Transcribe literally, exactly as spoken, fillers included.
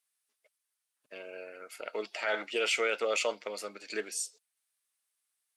آه، فقلت حاجة كبيرة شوية تبقى شنطة مثلا بتتلبس.